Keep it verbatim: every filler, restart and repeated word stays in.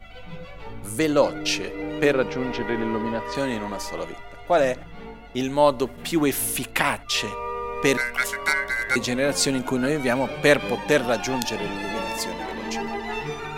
veloce per raggiungere l'illuminazione in una sola vita? Qual è il modo più efficace per le generazioni in cui noi viviamo per poter raggiungere l'illuminazione veloce?